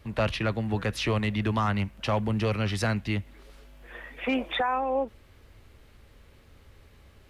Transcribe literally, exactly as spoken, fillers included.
puntarci la convocazione di domani. Ciao, buongiorno, ci senti? Sì, ciao.